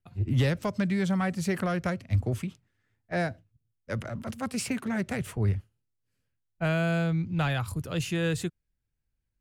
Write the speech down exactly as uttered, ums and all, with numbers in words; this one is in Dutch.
Je hebt wat met duurzaamheid en circulariteit en koffie. Uh, wat, wat is circulariteit voor je? Um, nou ja, goed. Als je